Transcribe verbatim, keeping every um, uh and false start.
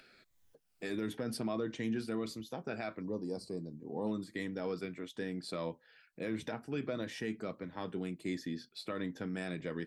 there's been some other changes. There was some stuff that happened really yesterday in the New Orleans game that was interesting. So there's definitely been a shakeup in how Dwayne Casey's starting to manage everything.